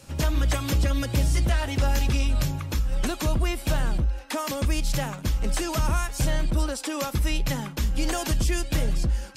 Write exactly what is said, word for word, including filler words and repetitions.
Chum chum chum kiss it daddy body. Look what we found. Karma reached out into our hearts and pulled us to our feet now. You know the truth is